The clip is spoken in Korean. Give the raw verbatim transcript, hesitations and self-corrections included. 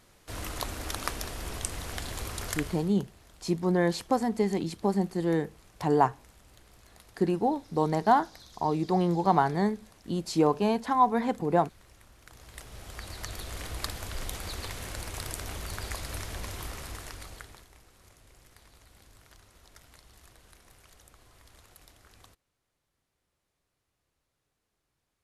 줄 테니 지분을 십 퍼센트에서 이십 퍼센트를 달라. 그리고 너네가 어, 유동인구가 많은 이 지역에 창업을 해보렴.